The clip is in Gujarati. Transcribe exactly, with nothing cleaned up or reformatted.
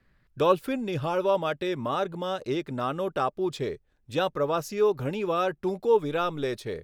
ડોલ્ફિન નિહાળવા માટે માર્ગમાં એક નાનો ટાપુ છે જ્યાં પ્રવાસીઓ ઘણીવાર ટૂંકો વિરામ લે છે.